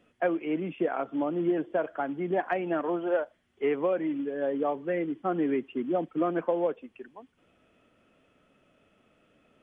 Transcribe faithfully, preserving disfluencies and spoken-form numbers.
او ایریش آسمانی یه سر قندیل عین روز ایواری یازده نیسان ویچیلیان پلان خواهی کرد